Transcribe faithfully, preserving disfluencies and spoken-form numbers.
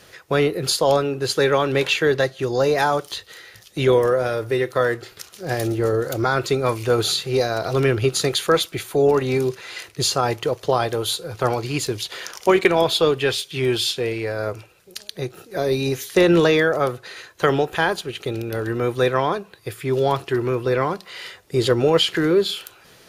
when installing this later on, make sure that you lay out your uh, video card and your uh, mounting of those uh, aluminum heat sinks first before you decide to apply those uh, thermal adhesives. Or you can also just use a, uh, a, a thin layer of thermal pads, which you can uh, remove later on if you want to remove later on. These are more screws,